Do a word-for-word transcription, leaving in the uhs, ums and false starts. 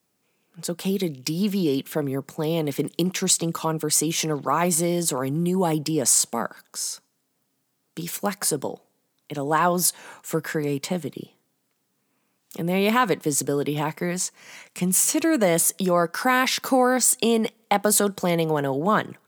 It's okay to deviate from your plan if an interesting conversation arises or a new idea sparks. Be flexible. It allows for creativity. And there you have it, visibility hackers. Consider this your crash course in episode planning one oh one.